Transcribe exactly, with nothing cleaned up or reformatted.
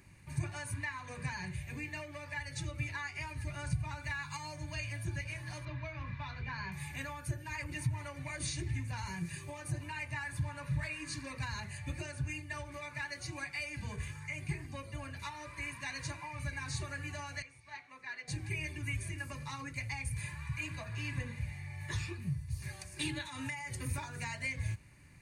For us now, Lord God. And we know, Lord God, that you will be I am for us, Father God, all the way into the end of the world, Father God. And on tonight, we just want to worship you, God. On tonight, God, I just want to praise you, Lord God, because we know, Lord God, that you are able and capable of doing all things, God, that your arms are not short, and neither are they slack, Lord God, that you can do the exceeding above all we can ask, think, or even, even imagine, Father God, that